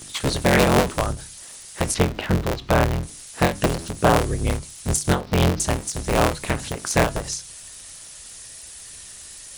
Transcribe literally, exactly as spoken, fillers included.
which was a very old one, had seen candles burning, heard the little bell ringing, and smelt the incense of the old Catholic service.